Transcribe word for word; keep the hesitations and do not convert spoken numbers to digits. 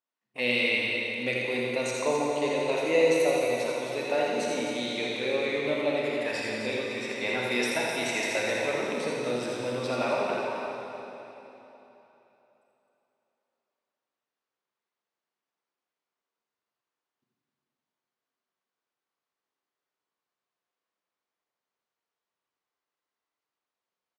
Eh, me cuentas cómo quieres la fiesta, organizamos detalles y, y yo te doy una planificación de lo que sería la fiesta y si estás de acuerdo, pues entonces manos a la obra.